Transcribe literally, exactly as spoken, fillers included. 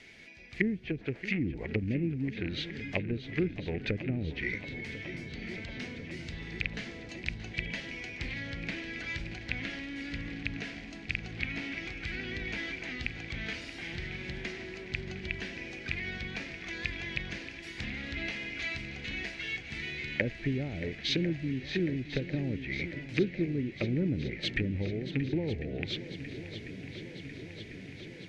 Here's just a few of the many uses of this versatile technology. F P I Synergy Series technology visually eliminates pinholes and blowholes